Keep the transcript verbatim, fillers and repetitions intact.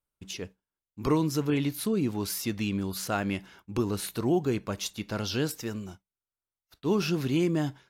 Бронзовое лицо его с седыми усами было строго и почти торжественно. В то же время